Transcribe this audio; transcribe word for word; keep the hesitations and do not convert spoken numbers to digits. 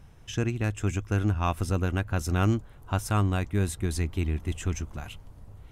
Şırıyla çocukların hafızalarına kazınan Hasan'la göz göze gelirdi çocuklar.